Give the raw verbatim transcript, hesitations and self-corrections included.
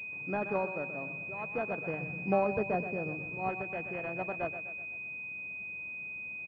मैं जॉब करता हूँ। आप क्या करते हैं? मॉल पे कैशियर हूँ। मॉल पे कैशियर है, जबरदस्त।